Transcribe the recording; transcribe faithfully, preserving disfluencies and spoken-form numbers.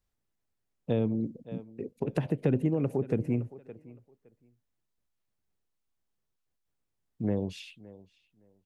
أم، فوق تحت ال تلاتين ولا فوق ال تلاتين؟ ماشي.